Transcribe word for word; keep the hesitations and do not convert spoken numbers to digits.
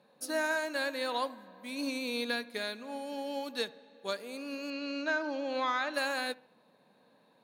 الإنسان لربه لكنود وإنه على